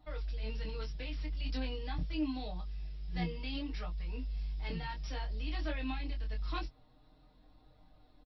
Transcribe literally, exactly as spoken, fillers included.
claims, and he was basically doing nothing more than mm. name dropping, and that uh, leaders are reminded that the Constitution